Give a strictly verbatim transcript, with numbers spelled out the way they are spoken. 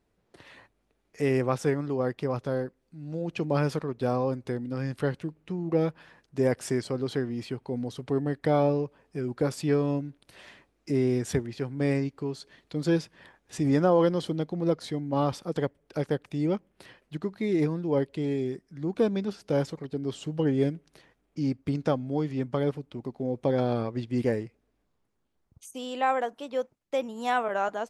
Eh, va a ser un lugar que va a estar mucho más desarrollado en términos de infraestructura, de acceso a los servicios como supermercado, educación, eh, servicios médicos. Entonces, si bien ahora no suena como la opción más atra- atractiva, yo creo que es un lugar que Luca al menos está desarrollando súper bien y pinta muy bien para el futuro como para vivir ahí. Sí, la verdad que yo tenía, ¿verdad?